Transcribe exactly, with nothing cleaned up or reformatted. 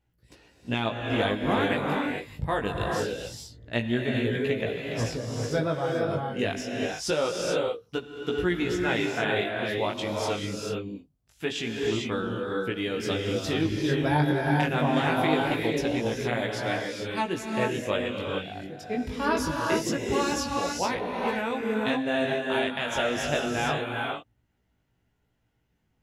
Now, the ironic part of this, and you're going to get a kick out of this. Okay. Yes. yes. So, so the the previous night, I was watching some some fishing blooper videos on YouTube, You're laughing at and I'm laughing at people tipping their kayaks back. How does anybody do that? It's impossible. It's impossible. Why? You know. And then, I, as I was heading out.